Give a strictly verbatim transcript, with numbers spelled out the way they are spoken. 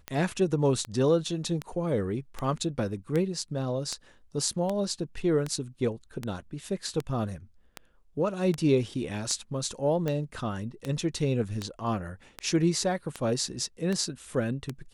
After the most diligent inquiry, prompted by the greatest malice, the smallest appearance of guilt could not be fixed upon him. What idea, he asked, must all mankind entertain of his honor, should he sacrifice his innocent friend to